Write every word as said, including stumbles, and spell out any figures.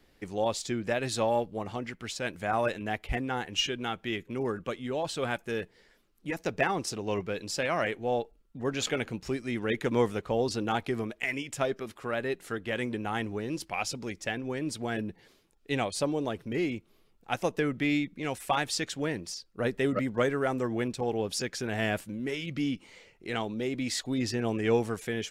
they've lost to. That is all one hundred percent valid, and that cannot and should not be ignored. But you also have to, you have to balance it a little bit and say, all right, well, we're just going to completely rake them over the coals and not give them any type of credit for getting to nine wins, possibly ten wins, when, you know, someone like me, I thought they would be, you know, five, six wins, right? They would be right around their win total of six and a half, maybe, you know, maybe squeeze in on the over finish